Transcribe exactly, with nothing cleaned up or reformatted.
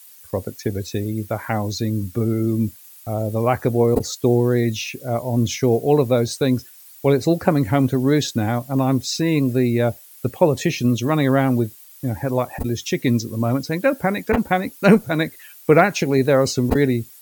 productivity, the housing boom, uh, the lack of oil storage uh, onshore, all of those things. Well, it's all coming home to roost now, and I'm seeing the uh, the politicians running around with, you know, head like headless chickens at the moment, saying, "Don't panic, don't panic, don't panic." But actually, there are some really